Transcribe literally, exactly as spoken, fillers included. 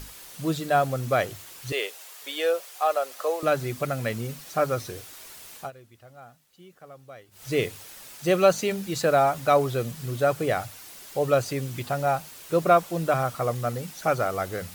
बुजिना मोनबाय जे बियो आनन्दखौ लाजि फोनांनायनि साजासो आरो बिथाङा थि खालामबाय जे जेब्लासिम इसोरा गावजों नुजाफैया अब्लासिम बिथाङा गोब्राब उनदाहा खालामनानै साजा लागोन।